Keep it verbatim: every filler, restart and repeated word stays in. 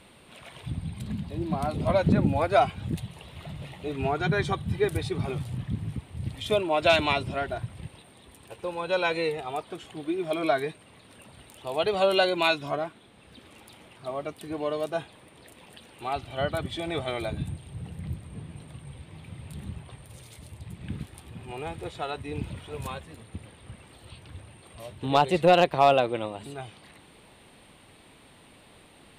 এই মাছ ধরার যে মজা, এই মজাটাই সব থেকে বেশি ভালো। ভীষণ মজা হয় মাছ ধরাটা, এত মজা লাগে, আমার তো খুবই ভালো লাগে, সবারই ভালো লাগে মাছ ধরা। খাওয়াটার থেকে বড় কথা মাছ ধরাটা ভীষণই ভালো লাগে। মনে হয় তো সারাদিন শুধু মাছই মাছই ধরা খাওয়া লাগবে না মাছ না।